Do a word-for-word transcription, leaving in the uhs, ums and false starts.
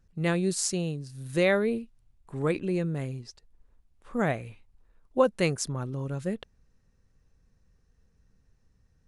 Now you seem very greatly amazed. Pray, what thinks my lord of it?